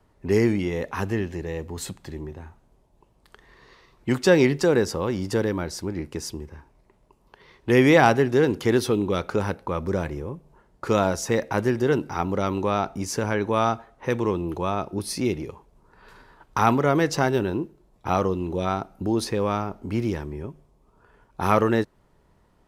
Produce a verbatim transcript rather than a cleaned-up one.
레위의 아들들의 모습들입니다. 육 장 일 절에서 이 절의 말씀을 읽겠습니다. 레위의 아들들은 게르손과 그핫과 무라리요, 그핫의 아들들은 아므람과 이스할과 헤브론과 우시엘이요, 아므람의 자녀는 아론과 모세와 미리암이요, 아론의